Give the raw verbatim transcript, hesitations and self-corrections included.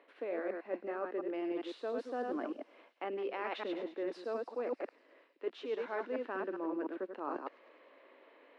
affair had now been managed so suddenly, and the action had been so quick, that she had hardly found a moment for thought.